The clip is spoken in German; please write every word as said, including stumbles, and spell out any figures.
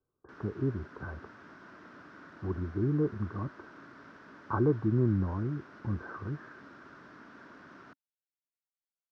der Ewigkeit, wo die Seele in Gott alle Dinge neu und frisch